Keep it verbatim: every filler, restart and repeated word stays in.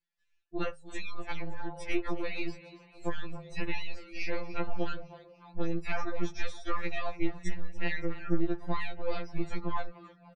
Let's do a few more takeaways from today's show. Number one, when Towers was just starting out, he didn't understand who the client was. He took on